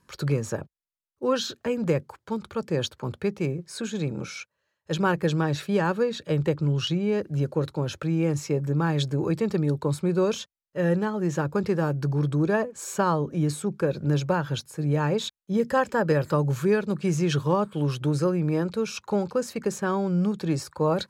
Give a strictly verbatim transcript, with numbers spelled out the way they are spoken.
portuguesa. Hoje, em deco ponto proteste ponto pt, sugerimos as marcas mais fiáveis em tecnologia, de acordo com a experiência de mais de oitenta mil consumidores, a análise à quantidade de gordura, sal e açúcar nas barras de cereais e a carta aberta ao Governo que exige rótulos dos alimentos com classificação Nutri-Score